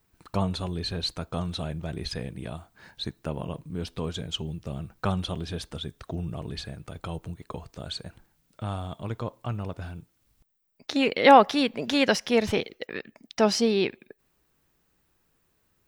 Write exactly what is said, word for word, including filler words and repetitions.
kansallisesta kansainväliseen ja sitten tavallaan myös toiseen suuntaan kansallisesta sitten kunnalliseen tai kaupunkikohtaiseen. Ää, oliko Annalla tähän? Ki- joo, ki- kiitos Kirsi. Tosi